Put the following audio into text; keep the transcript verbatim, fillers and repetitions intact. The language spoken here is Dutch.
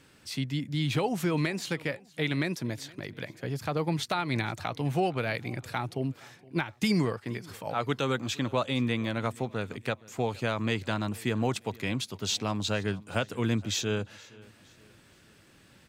Die, die zoveel menselijke elementen met zich meebrengt. Weet je, het gaat ook om stamina, het gaat om voorbereiding, het gaat om nou, teamwork in dit geval. Nou goed, daar wil ik misschien nog wel één ding nog even opblijven. Ik heb vorig jaar meegedaan aan de V I A Motorsport Games. Dat is, laten we zeggen, het Olympische